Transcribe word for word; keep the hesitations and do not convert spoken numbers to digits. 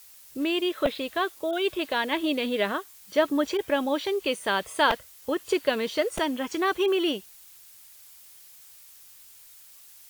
मेरी खुशी का कोई ठिकाना ही नहीं रहा जब मुझे प्रमोशन के साथ साथ उच्च कमीशन संरचना भी मिली।